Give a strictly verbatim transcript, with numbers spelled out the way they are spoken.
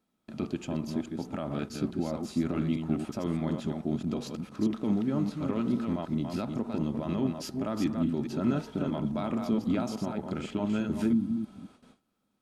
dotyczących poprawy sytuacji rolników w całym łańcuchu dostaw. Krótko mówiąc, rolnik ma mieć zaproponowaną sprawiedliwą cenę, która ma bardzo jasno określony wymiar.